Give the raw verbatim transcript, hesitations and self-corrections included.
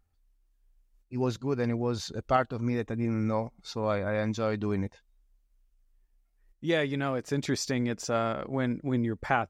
it was good, and it was a part of me that I didn't know. So I, I enjoy doing it. Yeah, you know, it's interesting. It's uh, when when your path